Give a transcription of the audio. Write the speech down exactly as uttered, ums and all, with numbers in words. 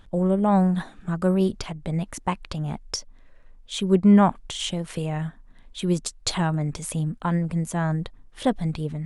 All along, Marguerite had been expecting it. She would not show fear. She was determined to seem unconcerned, flippant even.